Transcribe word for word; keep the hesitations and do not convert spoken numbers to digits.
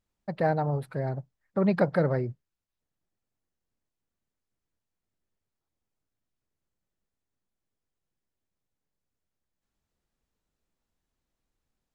क्या नाम है उसका यार, टोनी कक्कर भाई।